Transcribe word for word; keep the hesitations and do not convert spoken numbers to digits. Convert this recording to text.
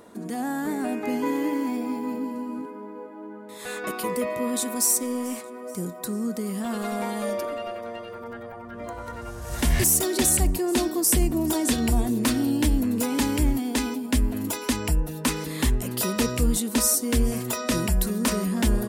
Dá bem. É que depois de você deu tudo errado. E se eu disser que eu não consigo mais amar ninguém? É que depois de você deu tudo errado.